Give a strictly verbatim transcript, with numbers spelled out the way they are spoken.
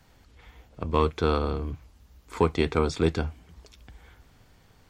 about uh, forty-eight hours later.